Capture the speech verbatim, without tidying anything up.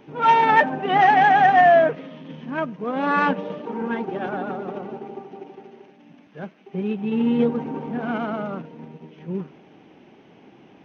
Воде шабашная застрелился чужой.